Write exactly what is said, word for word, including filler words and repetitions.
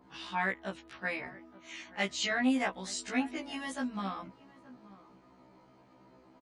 Heart of Prayer, a journey that will strengthen you as a mom